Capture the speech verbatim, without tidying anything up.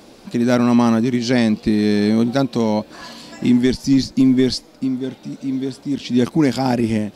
Che di dare una mano ai dirigenti, ogni tanto investir, invest, inverti, investirci di alcune cariche